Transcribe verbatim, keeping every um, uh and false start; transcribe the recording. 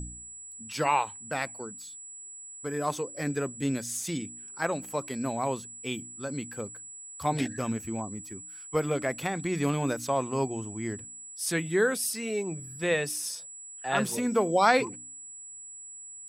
jaw backwards. But it also ended up being a C. I don't fucking know. I was eight. Let me cook. Call me dumb if you want me to. But look, I can't be the only one that saw logos weird. So you're seeing this as I'm seeing the white